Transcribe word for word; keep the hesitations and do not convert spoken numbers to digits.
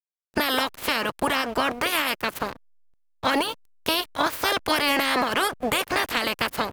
लक्ष्यहरू पूरा गर्दै आएका छौँ अनि केही असल परिणामहरू देख्न थालेका छौँ।